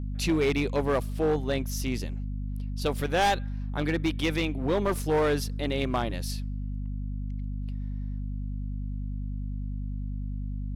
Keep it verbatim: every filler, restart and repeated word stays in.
two eighty over a full-length season. So for that, I'm going to be giving Wilmer Flores an A minus.